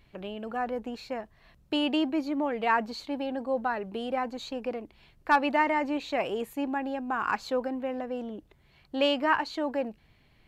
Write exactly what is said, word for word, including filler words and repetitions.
Renuka Ratheesh, P D Bijimol, Rajashree Venugopal, B Rajasekharan, Kavitha Rajesh, A C Maniyamma, Ashokan Vellavelil, Lekha Ashokan,